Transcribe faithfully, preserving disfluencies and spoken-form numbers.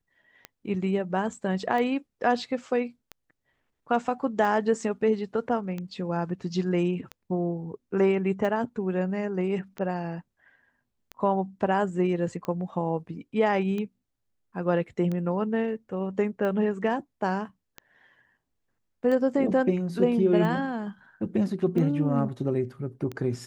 E lia bastante. Aí, acho que foi com a faculdade, assim, eu perdi totalmente o hábito de ler por ler literatura, né? Ler para como prazer, assim, como hobby. E aí, agora que terminou, né? Tô tentando resgatar. Mas eu tô Eu tentando penso que eu ainda, lembrar. eu penso que eu perdi o Hum, hábito da leitura porque eu cresci